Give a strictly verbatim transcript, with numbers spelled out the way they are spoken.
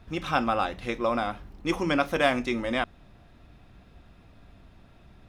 นี่ผ่านมาหลายเทคแล้วนะนี่คุณเป็นนักแสดงจริงไหมเนี่ย